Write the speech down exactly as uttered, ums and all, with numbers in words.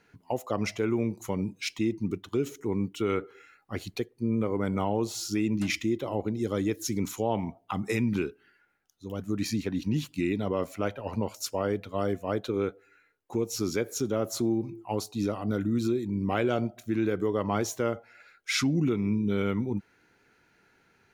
Aufgabenstellung von Städten betrifft. Und äh, Architekten darüber hinaus sehen die Städte auch in ihrer jetzigen Form am Ende. Soweit würde ich sicherlich nicht gehen, aber vielleicht auch noch zwei, drei weitere kurze Sätze dazu aus dieser Analyse. In Mailand will der Bürgermeister Schulen ähm, und